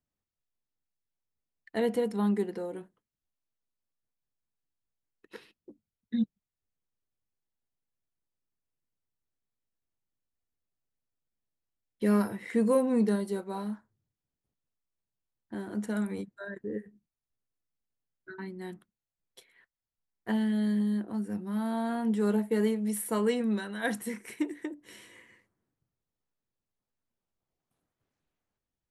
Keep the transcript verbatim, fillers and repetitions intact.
Evet evet, Van Gölü doğru. Ya Hugo muydu acaba? Ha, tamam, iyi bari. Aynen. Ee, o zaman coğrafyayı bir salayım ben artık.